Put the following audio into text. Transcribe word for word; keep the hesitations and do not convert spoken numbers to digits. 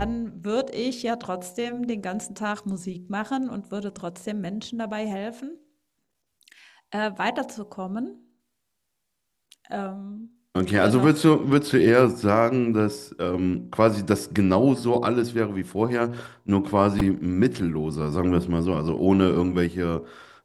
dann würde ich ja trotzdem den ganzen Tag Musik machen und würde trotzdem Menschen dabei helfen, äh, weiterzukommen. Ähm, Okay, also genau. würdest du, würdest du eher sagen, dass ähm, quasi das genauso alles wäre wie vorher, nur quasi mittelloser, sagen wir es mal so, also ohne irgendwelche